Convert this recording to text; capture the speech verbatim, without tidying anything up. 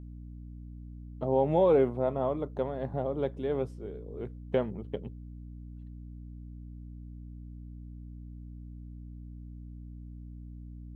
هو مقرف، انا هقول لك كمان هقول لك ليه بس. كمل كمل.